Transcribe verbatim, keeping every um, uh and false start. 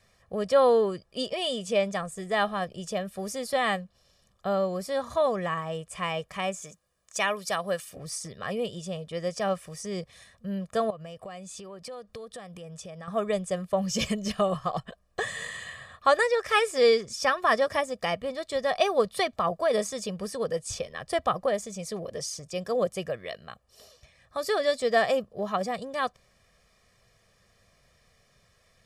我就因为以前讲实在话，以前服侍虽然呃我是后来才开始加入教会服侍嘛，因为以前也觉得教会服侍嗯跟我没关系，我就多赚点钱，然后认真奉献就好了。好，那就开始想法就开始改变，就觉得哎，我最宝贵的事情不是我的钱啊，最宝贵的事情是我的时间跟我这个人嘛。好，所以我就觉得哎，我好像应该要